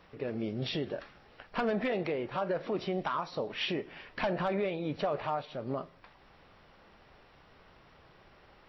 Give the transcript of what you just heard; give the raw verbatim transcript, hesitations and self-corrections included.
一个明智的。他们便给他的父亲打手势，看他愿意叫他什么。